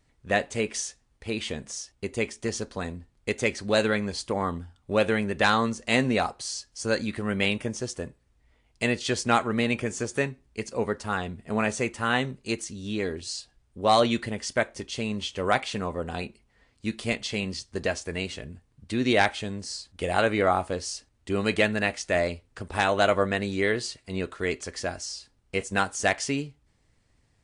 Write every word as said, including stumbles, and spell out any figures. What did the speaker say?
That takes patience. It takes discipline. It takes weathering the storm, weathering the downs and the ups so that you can remain consistent. And it's just not remaining consistent. It's over time. And when I say time, it's years. While you can expect to change direction overnight, you can't change the destination. Do the actions, get out of your office, do them again the next day, compile that over many years, and you'll create success. It's not sexy,